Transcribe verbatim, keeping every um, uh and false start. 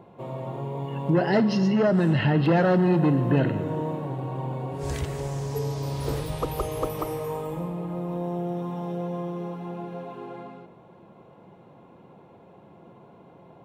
وأجزي من هجرني بالبر.